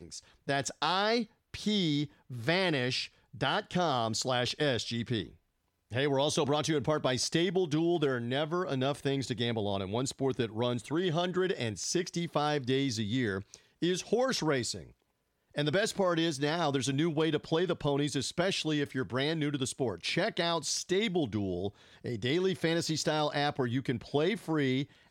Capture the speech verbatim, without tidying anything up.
That's ipvanish.com slash SGP. Hey, we're also brought to you in part by Stable Duel. There are never enough things to gamble on, and one sport that runs three hundred sixty-five days a year is horse racing. And the best part is now there's a new way to play the ponies, especially if you're brand new to the sport. Check out Stable Duel, a daily fantasy-style app where you can play free